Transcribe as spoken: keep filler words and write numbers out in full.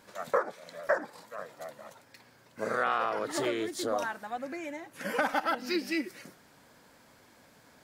Bravo Ciccio. Guarda, vado bene? Sì, sì.